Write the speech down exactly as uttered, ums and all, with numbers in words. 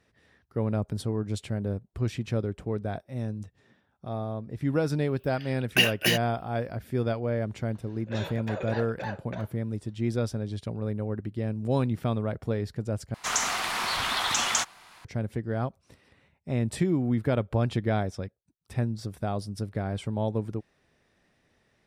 growing up. And so we're just trying to push each other toward that end. Um, if you resonate with that, man, if you're like, yeah, I, I feel that way. I'm trying to lead my family better and point my family to Jesus, and I just don't really know where to begin. One, you found the right place, because that's kind of trying to figure out. And two, we've got a bunch of guys, like tens of thousands of guys from all over the